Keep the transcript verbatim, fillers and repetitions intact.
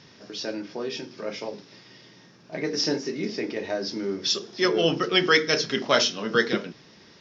percent inflation threshold. I get the sense that you think it has moved. So, yeah, well, let me break. That's a good question. Let me break it up in